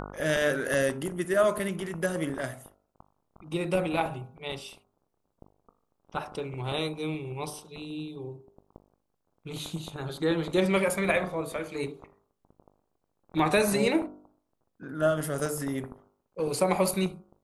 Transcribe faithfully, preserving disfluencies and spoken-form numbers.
آه، آه، الجيل بتاعه كان الجيل الذهبي للاهلي. الجيل الذهبي الاهلي، ماشي. تحت المهاجم مصري و... مش أنا مش جاي مش جاي في دماغي اسامي لعيبه خالص، مش عارف ليه. معتز هو اينو. لا، مش معتز ايده. اسامه حسني.